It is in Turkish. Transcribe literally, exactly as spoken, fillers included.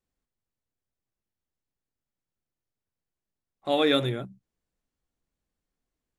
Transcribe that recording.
Hava yanıyor.